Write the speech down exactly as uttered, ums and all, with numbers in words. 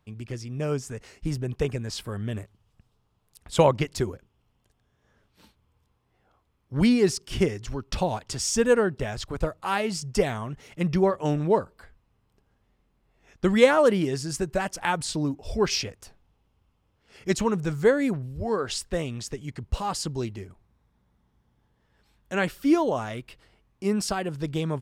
because he knows that he's been thinking this for a minute. So I'll get to it. We as kids were taught to sit at our desk with our eyes down and do our own work. The reality is, is that that's absolute horseshit. It's one of the very worst things that you could possibly do. And I feel like inside of the game of